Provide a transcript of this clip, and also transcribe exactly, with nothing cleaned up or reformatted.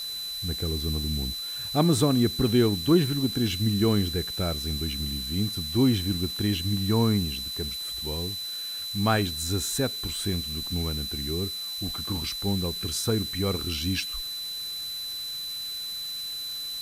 naquela zona do mundo. A Amazónia perdeu dois vírgula três milhões de hectares em dois mil e vinte, dois vírgula três milhões de campos de futebol, mais dezassete por cento do que no ano anterior, o que corresponde ao terceiro pior registro